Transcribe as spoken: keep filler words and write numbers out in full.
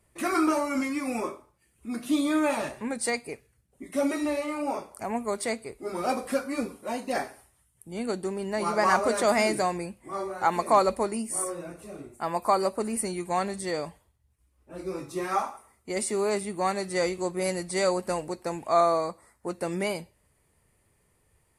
Come in my room if you want. I'm gonna key your ass. I'm gonna check it. You come in there if you want. I'm gonna go check it. I'm gonna uppercut you like that. You ain't gonna do me nothing. You better not put your hands on me. I'm gonna call the police. Why would I tell you? I'm gonna call the police and you going to jail. Are you going to jail? Yes, you is. You going to jail. You gonna be in the jail with them, with them, uh, with them men.